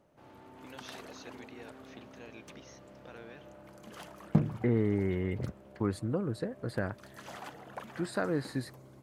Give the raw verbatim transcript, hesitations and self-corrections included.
¿Y no sé si te serviría filtrar el pis para ver? Eh, pues no lo sé, o sea, tú sabes